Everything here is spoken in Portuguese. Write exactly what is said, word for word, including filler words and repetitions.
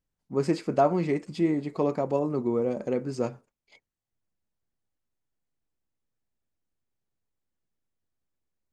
Você, tipo, dava um jeito de, de colocar a bola no gol, era, era bizarro.